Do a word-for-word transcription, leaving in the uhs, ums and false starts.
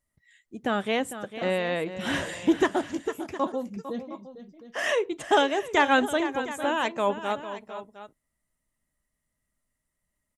Il t'en reste... Euh, il t'en reste combien? Il t'en reste quarante-cinq pour cent à comprendre.